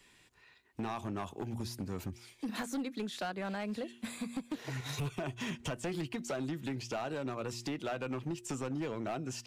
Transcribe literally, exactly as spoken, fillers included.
nach und nach umrüsten dürfen. Hast du ein Lieblingsstadion eigentlich? Tatsächlich gibt es ein Lieblingsstadion, aber das steht leider noch nicht zur Sanierung an. Das